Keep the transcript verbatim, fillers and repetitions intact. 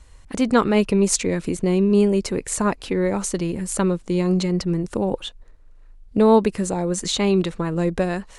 I did not make a mystery of his name merely to excite curiosity, as some of the young gentlemen thought, nor because I was ashamed of my low birth.